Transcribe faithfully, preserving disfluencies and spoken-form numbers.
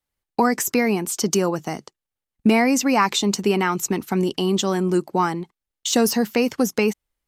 or experience to deal with it. Mary's reaction to the announcement from the angel in Luke one shows her faith was based